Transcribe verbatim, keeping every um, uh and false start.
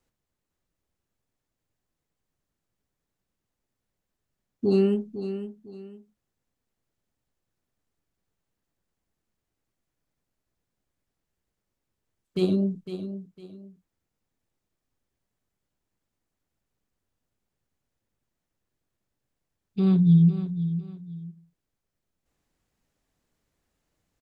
Sim, sim, sim. Sim, sim, sim. Uhum, uhum, uhum.